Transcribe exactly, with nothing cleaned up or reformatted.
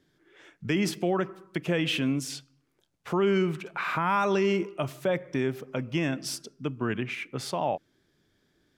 These fortifications proved highly effective against the British assault.